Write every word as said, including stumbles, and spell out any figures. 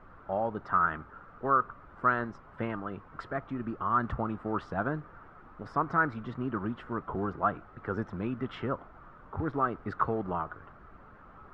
all the time. Work, friends, family expect you to be on twenty-four seven. Well, sometimes you just need to reach for a Coors Light because it's made to chill. Coors Light is cold lagered.